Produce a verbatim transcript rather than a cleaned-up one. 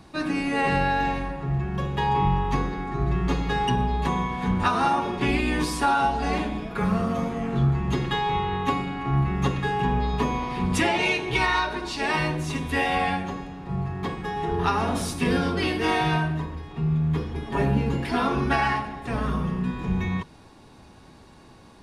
I'll be your solid ground. Take every chance you dare. I'll still be there when you come back.